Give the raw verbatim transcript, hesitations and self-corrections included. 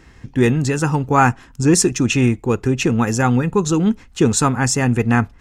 Tuyến diễn ra hôm qua dưới sự chủ trì của Thứ trưởng Ngoại giao Nguyễn Quốc Dũng, trưởng som a sê an Việt Nam.